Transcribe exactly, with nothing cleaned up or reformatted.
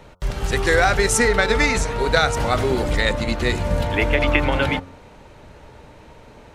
C'est que A B C est ma devise. Audace, bravoure, créativité. Les qualités de mon homme...